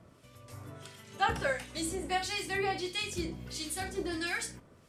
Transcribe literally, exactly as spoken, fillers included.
Doctor, Missus Berger is very agitated. She insulted the nurse